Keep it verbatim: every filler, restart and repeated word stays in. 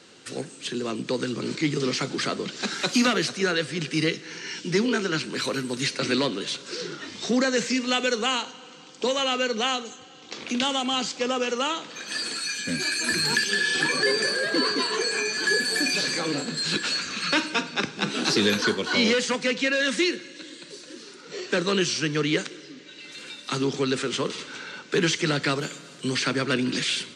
Se levantó del banquillo de los acusados. Iba vestida de filtiré de una de las mejores modistas de Londres. Jura decir la verdad, toda la verdad y nada más que la verdad. Sí. Silencio, por favor. ¿Y eso qué quiere decir? Perdone, su señoría, adujo el defensor, pero es que la cabra no sabe hablar inglés.